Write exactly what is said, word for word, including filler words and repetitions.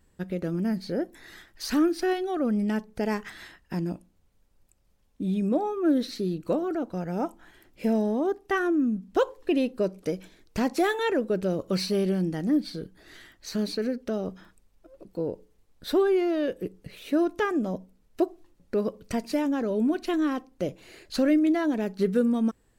だけどもなんです、さんさい頃になったらあの芋虫ゴロゴロひょうたんぽっくりこって立ち上がることを教えるんだね。そうするとこうそういうひょうたんのぽっと立ち上がるおもちゃがあって、それ見ながら自分も